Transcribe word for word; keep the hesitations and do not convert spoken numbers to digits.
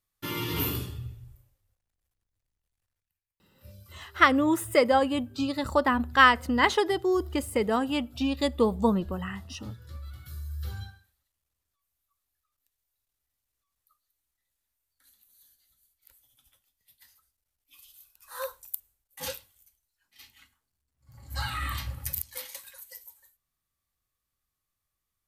هنوز صدای جیغ خودم قطع نشده بود که صدای جیغ دومی بلند شد.